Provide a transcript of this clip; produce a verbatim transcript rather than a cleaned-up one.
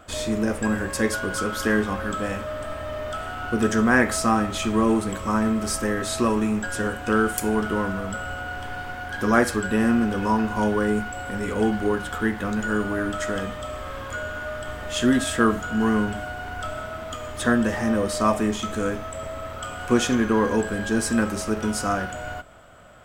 She left one of her textbooks upstairs on her bed. With a dramatic sigh, she rose and climbed the stairs slowly into her third-floor dorm room. The lights were dim in the long hallway, and the old boards creaked under her weary tread. She reached her room, turned the handle as softly as she could, pushing the door open just enough to slip inside.